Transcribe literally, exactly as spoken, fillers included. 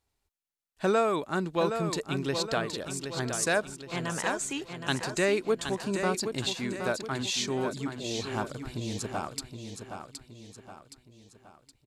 Hello and welcome Hello to English welcome Digest. To English I'm Seb. And I'm Elsie. And, and today we're talking today about an issue that I'm sure you all have opinions about.